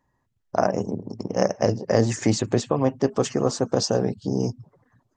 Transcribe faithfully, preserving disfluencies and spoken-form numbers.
Aí é, é, é difícil, principalmente depois que você percebe que